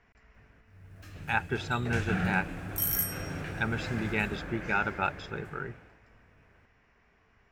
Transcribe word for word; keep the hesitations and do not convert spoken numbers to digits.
After Sumner's attack, Emerson began to speak out about slavery.